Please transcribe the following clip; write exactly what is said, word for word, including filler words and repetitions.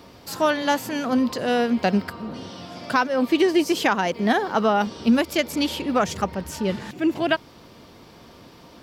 Rollen lassen und äh, dann kam irgendwie die Sicherheit, ne? Aber ich möchte es jetzt nicht überstrapazieren. Ich bin froh, dass